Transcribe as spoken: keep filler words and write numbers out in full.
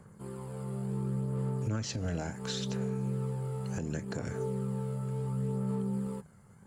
nice and relaxed, and let go.